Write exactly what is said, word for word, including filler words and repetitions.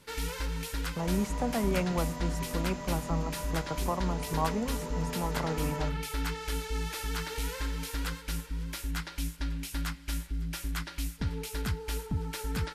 La llista de llengües disponibles en les plataformes mòbils és molt reduïda.